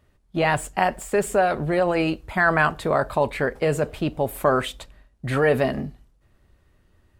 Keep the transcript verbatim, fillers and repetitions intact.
Yes, at CISA, really paramount to our culture is a people-first driven